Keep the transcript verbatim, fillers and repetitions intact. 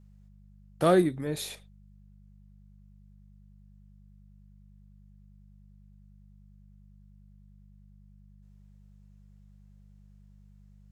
طيب ماشي.